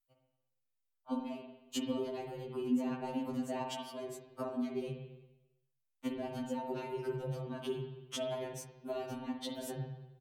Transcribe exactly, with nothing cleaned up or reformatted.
Ok, chúng tôi hiện nay quyết định quý thính giả bài viết của tác giả Charles Wentz có một nhan đề Tình bạn tham gia của hai vị cựu tổng thống Hoa Kỳ, John Adams và Thomas Jefferson.